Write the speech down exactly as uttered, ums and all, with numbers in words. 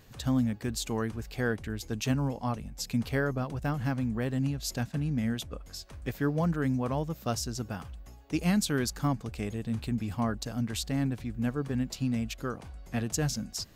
telling a good story with characters the general audience can care about without having read any of Stephenie Meyer's books. If you're wondering what all the fuss is about, the answer is complicated and can be hard to understand if you've never been a teenage girl. At its essence,